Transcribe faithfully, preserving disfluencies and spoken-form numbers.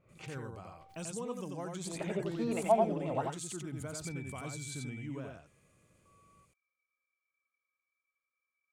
care about. As one of the largest integrated fee-only registered investment advisors in the U S